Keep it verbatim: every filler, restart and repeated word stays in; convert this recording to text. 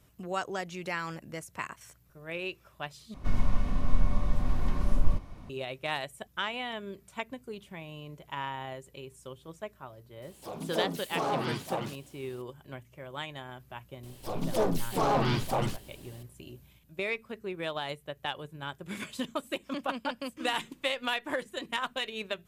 What led you down this path? Great question. I guess. I am technically trained as a social psychologist. So that's what actually first took me to North Carolina back in two thousand nine, back at U N C. Very quickly realized that that was not the professional sandbox that fit my personality the